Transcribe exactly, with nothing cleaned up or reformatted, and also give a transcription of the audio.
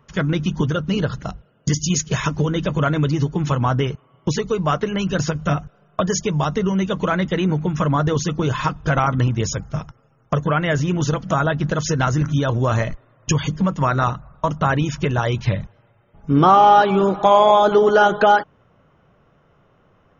करने की कुदरत नहीं रखता। जिस चीज के हक होने का कुरान मजीद हुक्म फरमा दे उसे कोई बातिल नहीं कर सकता, और जिसके बातिल होने का कुरान करीम हुक्म फरमा दे उसे कोई हक करार नहीं दे सकता। और कुरान अजीम उस रब ताला की तरफ से नाजिल किया हुआ है जो हिकमत वाला और तारीफ के लायक है। मा युक़ालु लका